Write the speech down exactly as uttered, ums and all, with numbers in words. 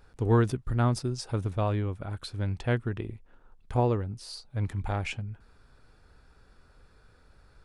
The words it pronounces have the value of acts of integrity, tolerance, and compassion.